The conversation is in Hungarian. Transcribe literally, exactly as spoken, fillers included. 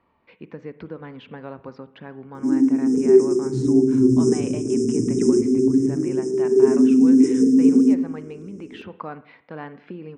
Itt azért tudományos megalapozottságú manuálterápiáról van szó, amely egyébként egy holisztikus szemlélettel párosul, de én úgy érzem, hogy még mindig sokan talán fél